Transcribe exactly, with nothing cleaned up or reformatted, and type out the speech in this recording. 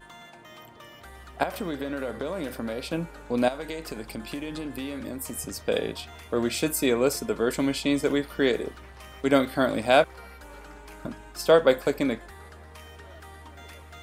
After we've entered our billing information, we'll navigate to the Compute Engine V M Instances page, where we should see a list of the virtual machines that we've created. We don't currently have. Start by clicking the